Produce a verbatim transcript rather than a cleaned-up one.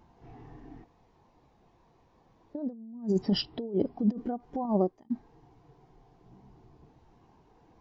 Надо мазаться, что ли? Куда пропало-то?